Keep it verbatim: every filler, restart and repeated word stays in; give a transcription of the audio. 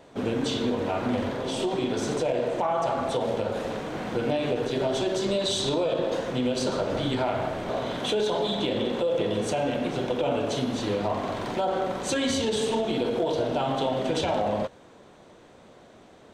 人情有难免，梳理的是在发展中的的那一个阶段。所以今天十位你们是很厉害，所以从一点零、二点零、三点一直不断的进阶哈。那这些梳理的过程当中，就像我们。